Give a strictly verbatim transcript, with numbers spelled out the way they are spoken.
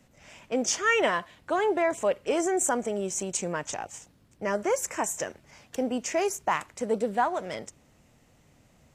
In China, going barefoot isn't something you see too much of. Now, this custom can be traced back to the development